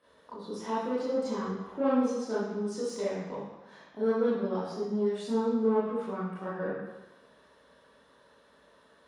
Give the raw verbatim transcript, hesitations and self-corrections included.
Giles was halfway to the town, poor Missus Duncan was hysterical, and the Limberlost had neither sung nor performed for her.